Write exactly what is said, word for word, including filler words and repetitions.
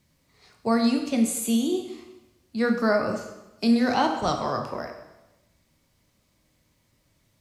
Or you can see your growth in your up level report.